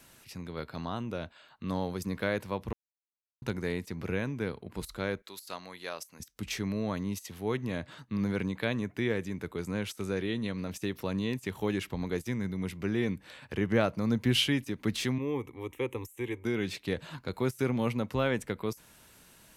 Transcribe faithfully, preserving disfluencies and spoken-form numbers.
маркетинговая команда, но возникает вопрос, тогда эти бренды упускают ту самую ясность. Почему они сегодня, ну, наверняка не ты один такой, знаешь, с озарением на всей планете, ходишь по магазину и думаешь, блин, ребят, ну напишите, почему вот в этом сыре дырочки, какой сыр можно плавить, какой